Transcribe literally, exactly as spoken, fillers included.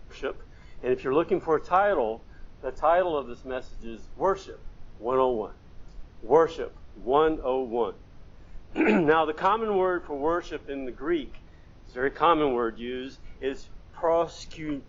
worship. And if you're looking for a title, the title of this message is Worship one oh one. Worship one oh one. Now, the common word for worship in the Greek, it's a very common word used, is proskuneo.